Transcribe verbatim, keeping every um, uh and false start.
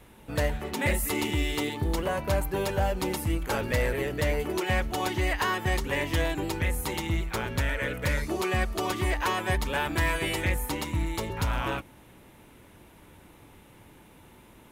Merci pour la classe de la musique à Merelbeke, pour les projets avec les jeunes. Merci à Merelbeke, pour les projets avec la mairie. Merci.